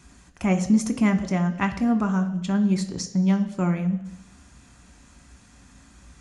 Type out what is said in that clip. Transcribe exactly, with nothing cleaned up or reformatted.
Case Mister Camperdown, acting on behalf of John Eustace and young Florian.